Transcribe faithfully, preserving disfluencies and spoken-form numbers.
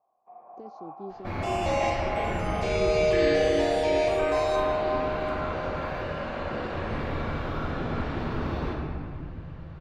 在手臂上多了一